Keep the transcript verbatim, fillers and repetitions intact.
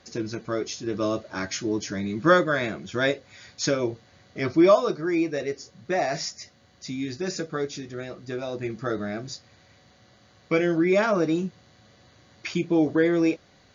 systems approach to develop actual training programs, right? So if we all agree that it's best to use this approach to de developing programs, but in reality, people rarely